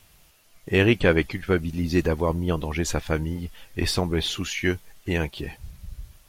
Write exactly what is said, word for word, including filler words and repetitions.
Eric avait culpabilisé d'avoir mis en danger sa famille et semblait soucieux et inquiet.